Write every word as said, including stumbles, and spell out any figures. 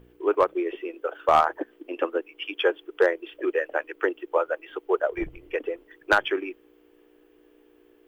with what we are seeing thus far in terms of the teachers preparing the students and the principals and the support that we've been getting. Naturally,